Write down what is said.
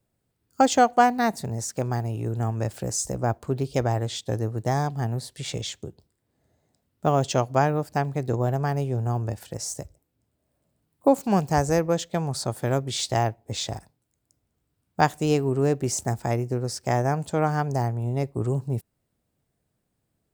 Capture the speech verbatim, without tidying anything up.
قاچاقبر نتونست که من یونان بفرسته و پولی که برش داده بودم هنوز پیشش بود. به قاچاقبر گفتم که دوباره من یونان بفرسته. گفت منتظر باش که مسافرها بیشتر بشن. وقتی یه گروه بیست نفری درست کردم تو رو هم در میون گروه می